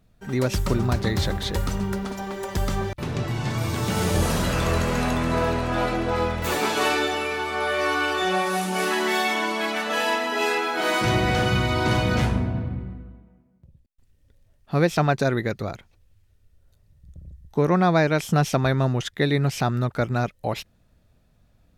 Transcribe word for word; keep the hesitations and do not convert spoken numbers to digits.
દિવસ સ્કૂલમાં જઈ શકશે. હવે સમાચાર વિગતવાર. કોરોના વાયરસના સમયમાં મુશ્કેલીનો સામનો કરનાર ઓસ્ટ્રેલિયા